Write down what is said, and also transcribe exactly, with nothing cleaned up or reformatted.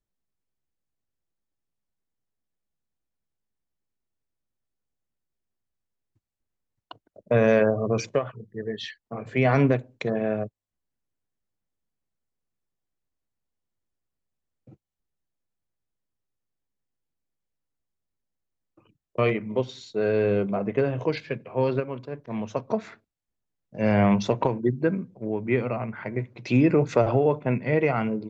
أه رشح لك يا باشا، آه، في عندك آه، طيب بص، آه، بعد كده هيخش، هو زي ما قلت لك كان مثقف، آه، مثقف جدا وبيقرأ عن حاجات كتير، فهو كان قاري عن